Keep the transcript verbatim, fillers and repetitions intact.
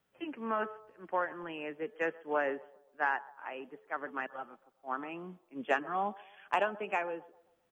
I think most importantly is it just was that I discovered my love of performing in general. I don't think I was